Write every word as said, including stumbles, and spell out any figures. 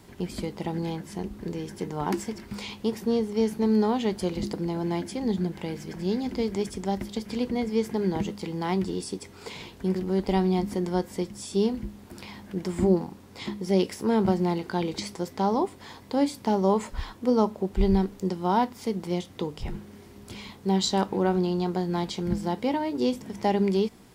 И все это равняется двести двадцать. Х неизвестный множитель, и чтобы на его найти, нужно произведение, то есть двести двадцать разделить на известный множитель на десять. Х будет равняться двадцати двум. За х мы обознали количество столов, то есть столов было куплено двадцать две штуки. Наше уравнение обозначим за первое действие, вторым действием